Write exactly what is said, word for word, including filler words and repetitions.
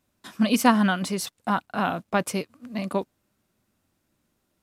Mun isähän on siis, äh, äh, paitsi niin kuin